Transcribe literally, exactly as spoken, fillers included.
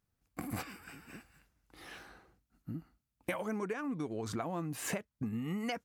Ja, auch in modernen Büros lauern fett, nepp